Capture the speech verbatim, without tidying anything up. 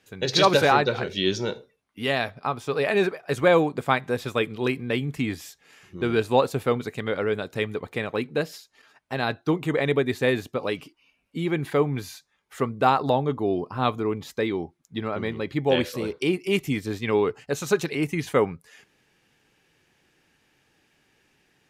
It's just different, I, different I, view, isn't it? Yeah, absolutely. And as, as well, the fact that this is like late nineties, mm. there was lots of films that came out around that time that were kind of like this. And I don't care what anybody says, but like even films from that long ago have their own style. You know what mm, I mean? Like people definitely. always say eighties is, you know, it's such an eighties film.